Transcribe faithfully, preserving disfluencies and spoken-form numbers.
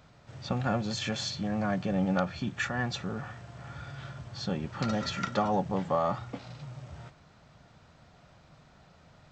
Sometimes it's just you're not getting enough heat transfer, so you put an extra dollop of uh,